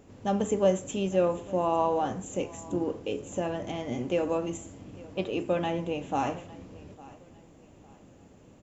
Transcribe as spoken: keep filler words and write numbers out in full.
number sequence is T zero four one six two eight seven N and date of birth is eight April nineteen twenty five